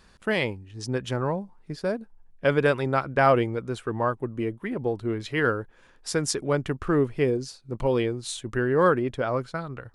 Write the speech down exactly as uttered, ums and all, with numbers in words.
"Strange, isn't it, General?" he said, evidently not doubting that this remark would be agreeable to his hearer, since it went to prove his, Napoleon's, superiority to Alexander.